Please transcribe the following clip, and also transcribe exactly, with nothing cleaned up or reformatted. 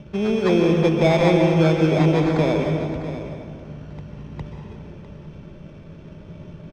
Please the data will be understood.